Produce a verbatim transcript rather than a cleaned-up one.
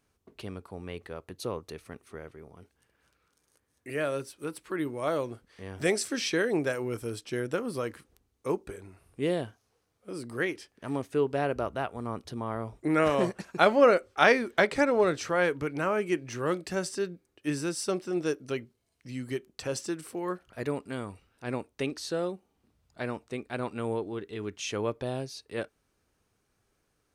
chemical makeup. It's all different for everyone. Yeah, that's that's pretty wild. Yeah. Thanks for sharing that with us, Jared. That was like open. Yeah. That was great. I'm going to feel bad about that one on tomorrow. No. I want to I I kind of want to try it, but now I get drug tested. Is this something that like you get tested for? I don't know. I don't think so. I don't think I don't know what would it would show up as. Yeah.